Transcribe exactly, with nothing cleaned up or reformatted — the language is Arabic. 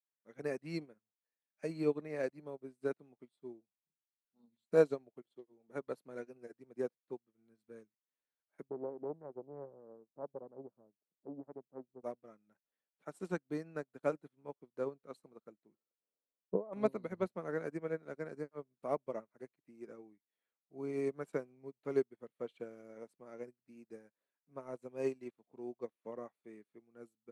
أغاني قديمة، أي أغنية قديمة وبالذات أم كلثوم، إمم. أستاذة أم كلثوم، باحب أسمع الأغاني القديمة ديّة الtop بالنسبة لي، باحب والله لإن أغانيها بتعبّر عن أي حاجة، أي حاجة أنت عايز تعبّر عنها، تحسّسك بإنّك دخلت في الموقف ده وأنت أصلًا ما دخلتوش. هو عامةً باحب إمم. أسمع الأغاني القديمة لإن الأغاني القديمة بتعبّر عن حاجات كتير أوي، ومثلًا mood طالب بفرفشة، أسمع أغاني جديدة، مع زمايلي في خروجة، في فرح، في في مناسبة.